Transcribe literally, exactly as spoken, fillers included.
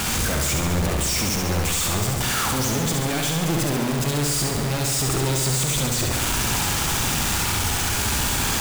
casos alimentares sujos ou processados, os doentes reagem negativamente a essa substância.